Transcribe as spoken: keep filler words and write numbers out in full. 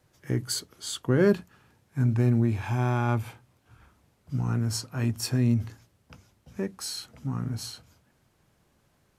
x squared, and then we have minus eighteen x minus